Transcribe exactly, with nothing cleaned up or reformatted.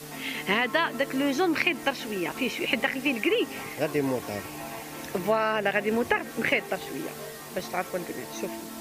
هذا داك لو جون مخضر شويه، فيه شويه حيت داخل فيه الكري غادي موطار. فوالا غادي موطار مخضر شويه باش تعرفوا البنات. شوفوا